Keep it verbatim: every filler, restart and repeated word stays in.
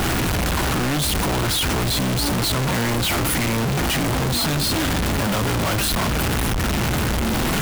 Grazed gorse was used in some areas for feeding to horses and other livestock.